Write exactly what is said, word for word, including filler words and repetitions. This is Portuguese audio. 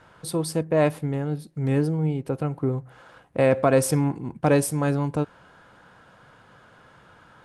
sou o C P F menos, mesmo e tá tranquilo. É, parece, parece mais vantajoso.